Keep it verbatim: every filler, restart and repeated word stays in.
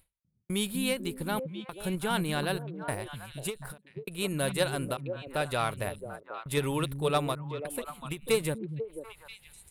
मिगी एह् दिक्खना खंझाने आह्‌ला लगदा ऐ जे खतरे गी नजरअंदाज कीता जा'रदा ऐ, जरूरत कोला मते पैसे दित्ते जंदे न।